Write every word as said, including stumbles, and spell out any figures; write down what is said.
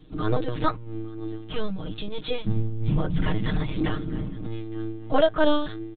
彼女さん、今日も一日お疲れ様でした。これから